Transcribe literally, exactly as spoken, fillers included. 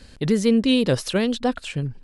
It is indeed a strange doctrine.